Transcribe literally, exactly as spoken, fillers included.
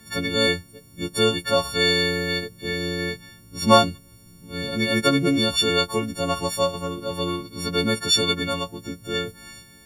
כנראה יותר ייקח זמן. אני תמיד מניח שהכל ניתן החלפה, אבל זה באמת קשה לבינה מלאכותית